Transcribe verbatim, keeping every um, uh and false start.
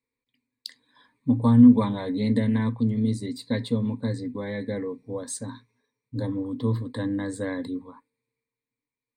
Mukwano gwange agenda n'akunyumiza ekika ky'omukazi gw'ayagala okuwasa nga mu butuufu tannazaalibwa.